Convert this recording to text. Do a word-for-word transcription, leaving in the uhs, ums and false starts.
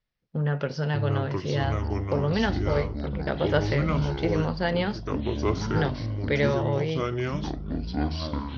una persona con Una obesidad, persona con por lo menos hoy, obesidad, porque capaz por lo hace menos hoy, muchísimos porque años, capaz hace no, pero muchísimos hoy años